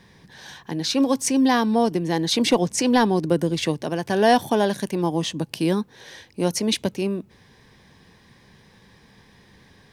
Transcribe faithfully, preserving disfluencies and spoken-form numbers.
אנשים רוצים לעמוד, אם זה אנשים שרוצים לעמוד בדרישות, אבל אתה לא יכול ללכת עם הראש בקיר. יועצים משפטיים